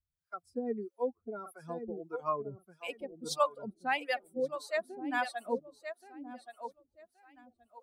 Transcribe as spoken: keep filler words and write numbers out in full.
Gaat zij nu ook graven helpen onderhouden? Ik heb besloten om zijn werk voor te zetten na zijn open.